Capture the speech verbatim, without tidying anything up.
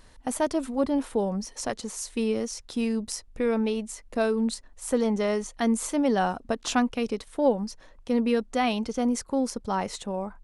A set of wooden forms such as spheres, cubes, pyramids, cones, cylinders, and similar but truncated forms can be obtained at any school supply store.